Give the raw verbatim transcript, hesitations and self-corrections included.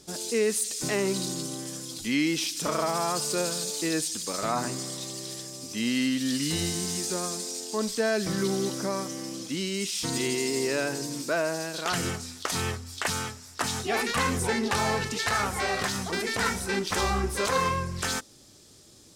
Ist eng, die Straße ist breit, die Lisa und der Luca, die stehen bereit. Ja, sie tanzen auf die Straße und sie tanzen schon zurück.